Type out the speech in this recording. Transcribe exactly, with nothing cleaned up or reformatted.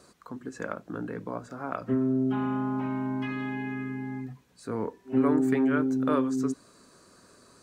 komplicerat, men det är bara så här. Så långfingret översta